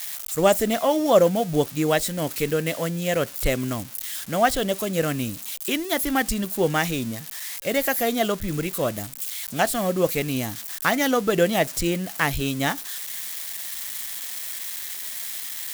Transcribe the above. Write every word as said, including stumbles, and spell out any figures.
Ruath ne owuoro mobuok gi wachno kendo ne onyiero temno. Nowachone konyiero ni, in nyathi matin kuom ahinya, ere kaka inyalo pimri koda? Ng'atno nodwoke niya, anyalo bedo ni atin ahinya,